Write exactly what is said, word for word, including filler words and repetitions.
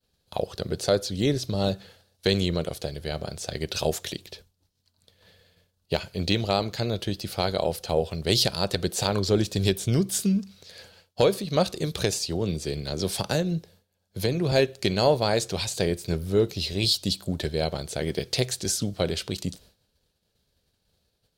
auch. Dann bezahlst du jedes Mal, wenn jemand auf deine Werbeanzeige draufklickt. Ja, in dem Rahmen kann natürlich die Frage auftauchen, welche Art der Bezahlung soll ich denn jetzt nutzen? Häufig macht Impressionen Sinn. Also vor allem, wenn du halt genau weißt, du hast da jetzt eine wirklich richtig gute Werbeanzeige. Der Text ist super, der spricht die